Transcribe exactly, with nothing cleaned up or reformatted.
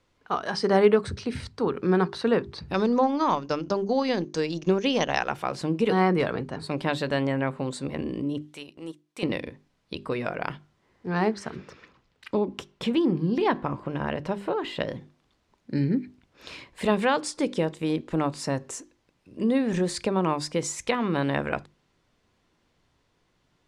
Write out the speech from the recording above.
Ja, alltså där är det också klyftor, men absolut. Ja, men många av dem, de går ju inte att ignorera i alla fall som grupp. Nej, det gör de inte. Som kanske den generation som är nittio, nittio nu gick att göra. Nej, sant. Och kvinnliga pensionärer tar för sig. Mm. Framförallt så tycker jag att vi på något sätt, nu ruskar man av sig skammen över att